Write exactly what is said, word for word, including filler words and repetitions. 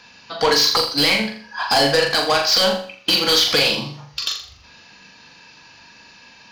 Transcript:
por Scott Glenn, Alberta Watson y Bruce Payne.